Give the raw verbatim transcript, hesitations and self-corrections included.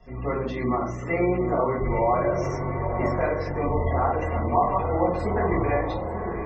Em torno de umas seis a oito horas, espero que se tenham bloqueado essa nova rua super vibrante